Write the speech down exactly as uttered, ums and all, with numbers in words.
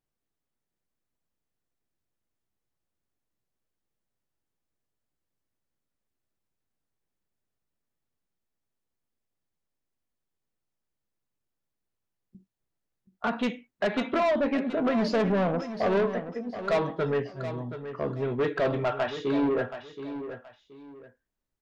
Aqui, aqui pronto, aqui também de São João. Falou, caldo também, caldo de ovelha, caldo de macaxeira.